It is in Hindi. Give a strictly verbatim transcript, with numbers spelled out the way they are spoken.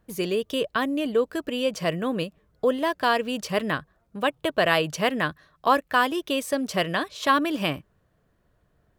जिले के अन्य लोकप्रिय झरनों में उल्लाकार्वी झरना, वट्टपराई झरना और कालीकेसम झरना शामिल हैं।